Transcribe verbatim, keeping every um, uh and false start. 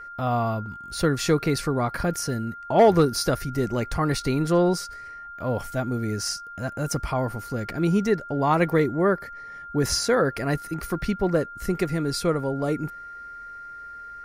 um, sort of showcase for Rock Hudson. All the stuff he did, like Tarnished Angels. Oh, that movie is that, that's a powerful flick. I mean, he did a lot of great work with Cirque, and I think for people that think of him as sort of a light and